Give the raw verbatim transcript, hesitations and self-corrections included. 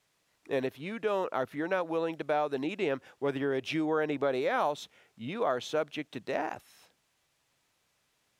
And if you don't, or if you're not willing to bow the knee to him, whether you're a Jew or anybody else, you are subject to death.